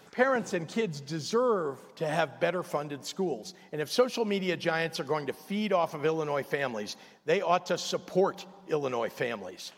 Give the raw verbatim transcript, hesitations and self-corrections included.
Parents and kids deserve to have better funded schools. And if social media giants are going to feed off of Illinois families, they ought to support Illinois families.